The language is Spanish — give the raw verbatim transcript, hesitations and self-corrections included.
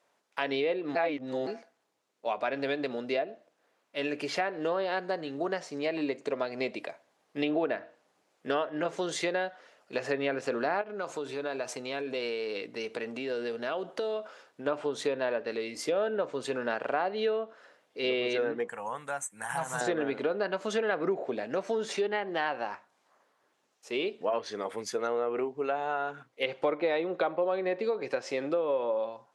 a nivel mundial, o aparentemente mundial, en el que ya no anda ninguna señal electromagnética. Ninguna. No, no funciona la señal de celular, no funciona la señal de, de prendido de un auto, no funciona la televisión, no funciona una radio. No eh, funciona el microondas, nada. No funciona nada. el microondas, no funciona la brújula, no funciona nada. ¿Sí? Wow, si no funciona una brújula... Es porque hay un campo magnético que está siendo